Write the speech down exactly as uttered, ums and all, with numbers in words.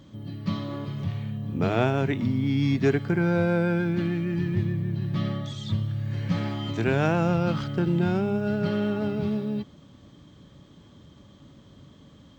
Maar ieder kruis draagt een naam.